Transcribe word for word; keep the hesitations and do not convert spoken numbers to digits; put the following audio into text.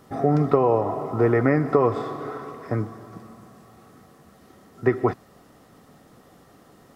Conjunto de elementos en, de cuestión